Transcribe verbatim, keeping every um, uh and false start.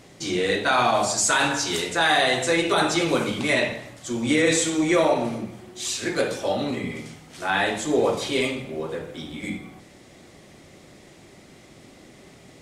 节到十三节，在这一段经文里面，主耶稣用十个童女来做天国的比喻。